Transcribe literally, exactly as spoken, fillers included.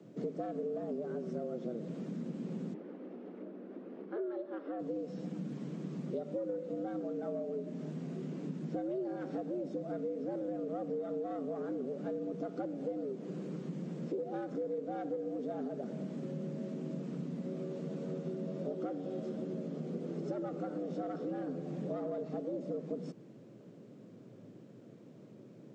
كتاب الله عز وجل. أما الأحاديث يقول الإمام النووي: فمنها حديث أبي ذر رضي الله عنه المتقدم في آخر باب المجاهدة، وقد سبق أن شرحناه، وهو الحديث القدسي.